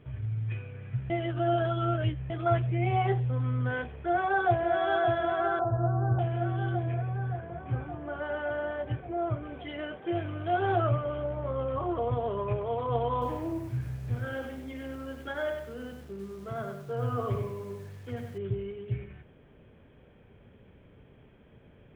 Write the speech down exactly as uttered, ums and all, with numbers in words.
Never always been like this on my side. I just want you to know loving you is like food for my soul. Yes, it is.